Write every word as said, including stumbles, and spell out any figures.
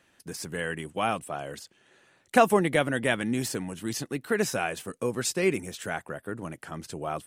the severity of wildfires. California Governor Gavin Newsom was recently criticized for overstating his track record when it comes to wildfire